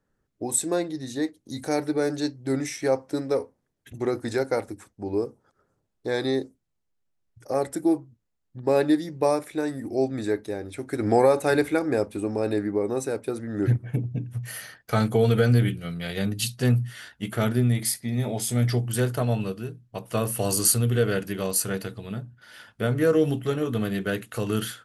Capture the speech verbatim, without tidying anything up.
Osimhen gidecek. Icardi bence dönüş yaptığında bırakacak artık futbolu. Yani artık o manevi bağ falan olmayacak yani. Çok kötü. Morata ile falan mı yapacağız o manevi bağı? Nasıl yapacağız bilmiyorum. Kanka onu ben de bilmiyorum ya. Yani cidden Icardi'nin eksikliğini Osimhen çok güzel tamamladı. Hatta fazlasını bile verdi Galatasaray takımına. Ben bir ara umutlanıyordum hani belki kalır